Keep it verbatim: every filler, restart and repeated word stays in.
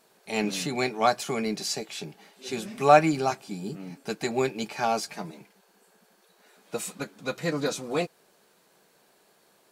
and mm. she went right through an intersection. She was bloody lucky mm. that there weren't any cars coming. The, the, the pedal just went